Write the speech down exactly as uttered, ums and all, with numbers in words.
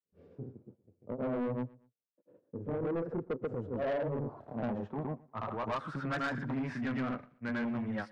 Това нещо, ако аз осемнайсет години седя на едно място,